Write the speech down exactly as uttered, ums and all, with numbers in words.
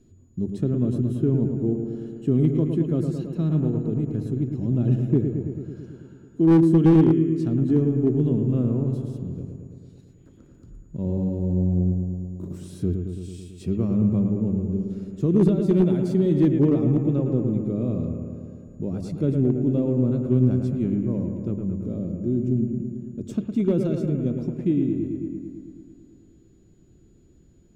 녹차를 마셔도 소용없고 종이 껍질 까서 사탕 하나 먹었더니 뱃속이 더 난리예요. 꾸벅 소리 잠재우는 법은 없나요? 하셨습니다. 어... 글쎄 제가 아는 방법은 없는데 저도 사실은 아침에 이제 뭘 안 먹고 나오다 보니까 뭐 아침까지 먹고 나올 만한 그런 아침 여유가 없다 보니까 늘 좀 첫 끼가 사실은 그냥 커피